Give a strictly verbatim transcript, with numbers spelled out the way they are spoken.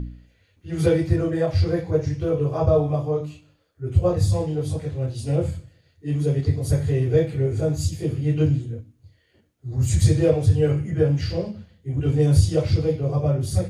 Puis vous avez été nommé archevêque coadjuteur de Rabat au Maroc le trois décembre mille neuf cent quatre-vingt-dix-neuf et vous avez été consacré évêque le vingt-six février deux mille. Vous succédez à Monseigneur Hubert Michon et vous devenez ainsi archevêque de Rabat le cinq